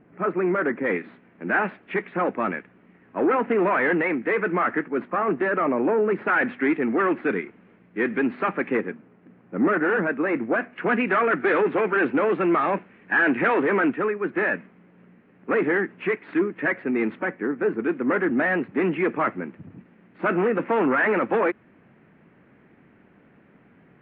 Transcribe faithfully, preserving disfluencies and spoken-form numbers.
puzzling murder case and asked Chick's help on it. A wealthy lawyer named David Market was found dead on a lonely side street in World City. He had been suffocated. The murderer had laid wet twenty dollar bills over his nose and mouth and held him until he was dead. Later, Chick, Sue, Tex, and the inspector visited the murdered man's dingy apartment. Suddenly, the phone rang and a voice...